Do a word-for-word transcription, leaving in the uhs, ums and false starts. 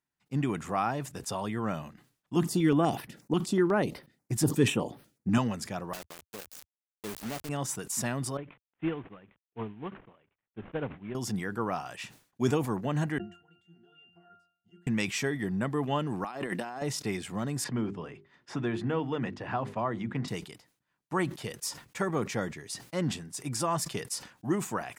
into a drive that's all your own. Look to your left. Look to your right. It's official. No one's got a ride like this. There's nothing else that sounds like, feels like, or looks like the set of wheels in your garage. With over one hundred twenty-two million parts, you can make sure your number one ride or die stays running smoothly, so there's no limit to how far you can take it. Brake kits, turbochargers, engines, exhaust kits, roof racks,